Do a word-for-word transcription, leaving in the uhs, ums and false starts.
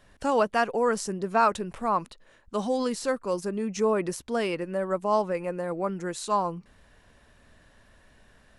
Though at that orison devout and prompt, the holy circles a new joy displayed in their revolving and their wondrous song.